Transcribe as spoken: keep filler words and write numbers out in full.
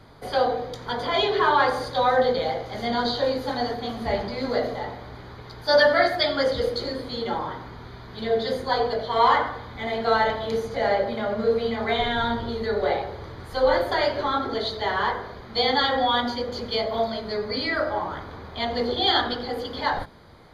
So I'll tell you how I started it, and then I'll show you some of the things I do with it. So the first thing was just two feet on, you know, just like the pot, and I got him used to, you know, moving around either way. So once I accomplished that, then I wanted to get only the rear on. And with him, because he kept